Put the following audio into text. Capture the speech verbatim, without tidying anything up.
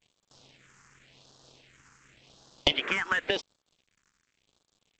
And you can't let this